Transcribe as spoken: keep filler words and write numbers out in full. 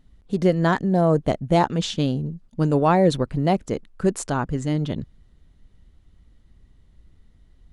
He did not know that that machine, when the wires were connected, could stop his engine.